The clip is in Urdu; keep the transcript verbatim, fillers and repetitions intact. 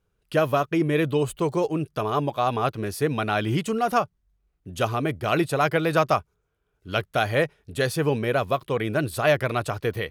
کیا واقعی میرے دوستوں کو ان تمام مقامات میں سے منالی ہی چننا تھا جہاں میں گاڑی چلا کر لے جاتا؟ لگتا ہے جیسے وہ میرا وقت اور ایندھن ضائع کرنا چاہتے تھے!